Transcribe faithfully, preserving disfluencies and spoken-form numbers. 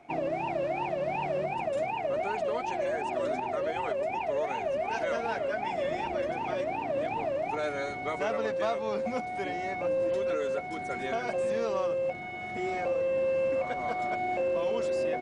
Pa to isto oče nije eskavator, tam je ovaj pokupor onaj. Da, da, da, kamenje jebaj me majku. Zabili babu unutra jebati. Udro je zakucan jebati. Silo, jebati. Pa užas jebati.